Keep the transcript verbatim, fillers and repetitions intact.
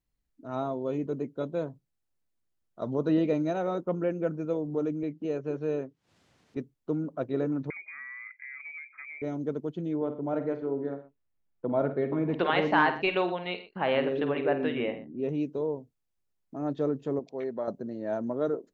हाँ वही तो दिक्कत है। अब वो तो यही कहेंगे ना, अगर कंप्लेन कर दी तो वो बोलेंगे कि ऐसे ऐसे, कि तुम अकेले में थोड़े हैं, उनके तो कुछ नहीं हुआ, तुम्हारा कैसे हो गया, तुम्हारे पेट में ही दिक्कत तुम्हारे होगी। साथ के लोगों ने खाया है, सबसे यही बड़ी बात तो ये है। यही यही तो। हाँ चलो चलो कोई बात नहीं यार, मगर